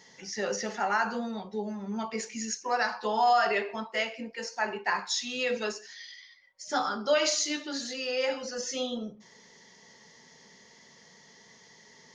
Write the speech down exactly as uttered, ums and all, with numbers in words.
se eu, se eu falar de, um, de uma pesquisa exploratória com técnicas qualitativas, são dois tipos de erros, assim,